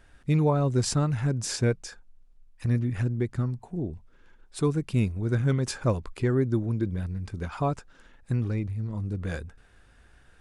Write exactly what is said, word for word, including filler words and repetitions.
Meanwhile the sun had set, and it had become cool. So the king, with the hermit's help, carried the wounded man into the hut and laid him on the bed.